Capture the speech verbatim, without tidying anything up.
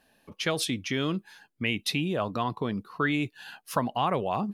Chelsea June, Métis, Algonquin Cree from Ottawa.